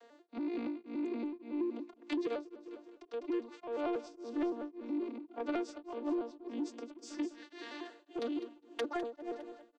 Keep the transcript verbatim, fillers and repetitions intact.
Gdzie podobnie uchwalać zmiany adresu albo nazwy instytucji.